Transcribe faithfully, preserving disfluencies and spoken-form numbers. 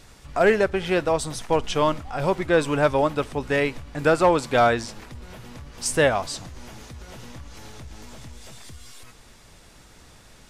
I really appreciate the awesome support shown. I hope you guys will have a wonderful day, and as always guys, stay awesome.